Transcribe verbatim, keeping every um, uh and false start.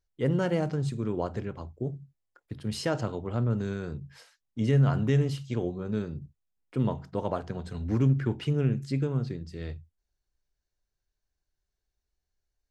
옛날에 하던 식으로 와드를 받고 좀 시야 작업을 하면은 이제는 안 되는 시기가 오면은 좀 막 너가 말했던 것처럼 물음표 핑을 찍으면서 이제